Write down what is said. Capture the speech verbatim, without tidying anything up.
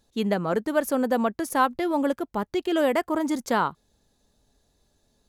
இந்த மருத்துவர் சொன்னத மட்டும் சாப்பிட்டு உங்களுக்கு பத்து கிலோ எடை குறைஞ்சிருச்சா?